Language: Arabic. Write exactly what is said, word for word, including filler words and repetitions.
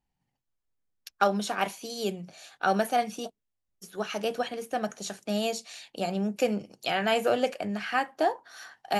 أو مش عارفين، أو مثلًا في وحاجات وإحنا لسه ما اكتشفناهاش، يعني ممكن يعني أنا عايزة أقول لِك إن حتى